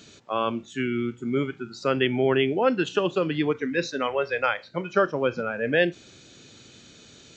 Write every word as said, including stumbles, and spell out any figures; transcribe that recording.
um, to to move it to the Sunday morning. One, to show some of you what you're missing on Wednesday nights. Come to church on Wednesday night. Amen.